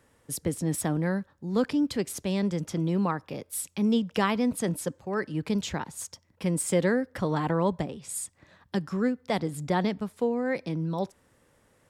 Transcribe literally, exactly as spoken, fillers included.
As a business owner looking to expand into new markets and need guidance and support you can trust, consider Collateral Base, a group that has done it before in multiple